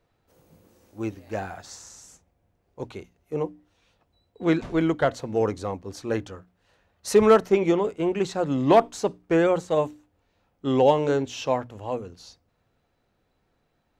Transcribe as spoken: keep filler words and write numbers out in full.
with gas. Okay, you know, we'll we'll look at some more examples later. Similar thing, you know, English has lots of pairs of long and short vowels.